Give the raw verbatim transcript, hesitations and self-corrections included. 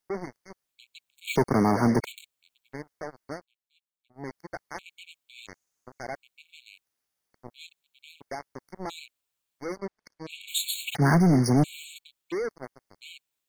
شكرا على حبك. أنا عادي من زمان